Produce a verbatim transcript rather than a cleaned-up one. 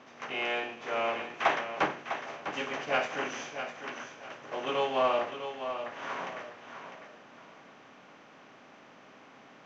and um, uh, give the casters, casters a little, uh, little. Uh,